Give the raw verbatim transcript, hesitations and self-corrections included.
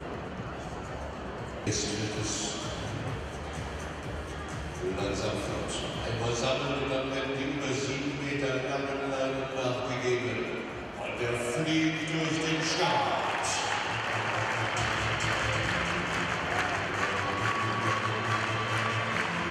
Jezus, langsam fort. Einmal sammeln und dann werden die über sieben Meter langen Leinen nachgegeben. Und er fliegt durch den Start.